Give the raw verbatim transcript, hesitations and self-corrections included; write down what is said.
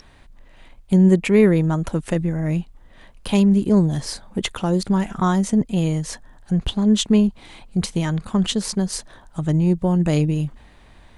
In the dreary month of February came the illness which closed my eyes and ears and plunged me into the unconsciousness of a newborn baby.